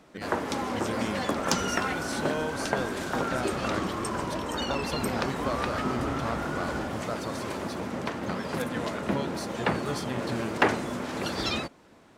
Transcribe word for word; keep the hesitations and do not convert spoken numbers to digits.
Yeah. It's a need. This is so silly. That was actually that was something that we felt that we would talk about because that's how silly this whole thing is. Folks, if you're listening to